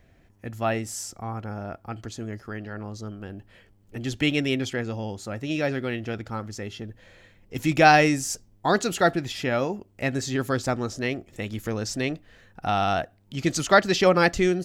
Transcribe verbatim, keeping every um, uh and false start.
advice on uh, on pursuing a career in journalism and, and just being in the industry as a whole. So I think you guys are going to enjoy the conversation. If you guys aren't subscribed to the show and this is your first time listening, thank you for listening. Uh, you can subscribe to the show on iTunes.